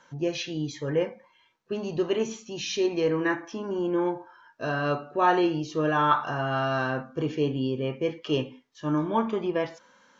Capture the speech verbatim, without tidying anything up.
dieci isole, quindi dovresti scegliere un attimino eh, quale isola eh, preferire, perché sono molto diverse